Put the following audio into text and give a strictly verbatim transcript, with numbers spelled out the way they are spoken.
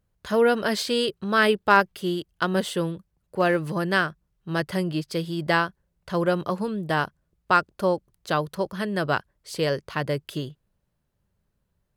ꯊꯧꯔꯝ ꯑꯁꯤ ꯃꯥꯏ ꯄꯥꯛꯈꯤ ꯑꯃꯁꯨꯡ ꯀ꯭ꯋꯔꯚꯣꯅ ꯃꯊꯪꯒꯤ ꯆꯍꯤꯗ ꯊꯧꯔꯝ ꯑꯍꯨꯝꯗ ꯄꯥꯛꯊꯣꯛ ꯆꯥꯎꯊꯣꯛꯍꯟꯅꯕ ꯁꯦꯜ ꯊꯥꯗꯈꯤ꯫